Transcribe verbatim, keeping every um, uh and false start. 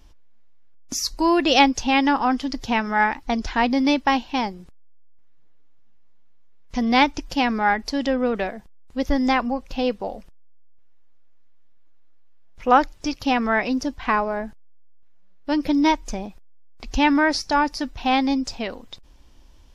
Screw the antenna onto the camera and tighten it by hand. Connect the camera to the router with a network cable. Plug the camera into power. When connected, the camera starts to pan and tilt.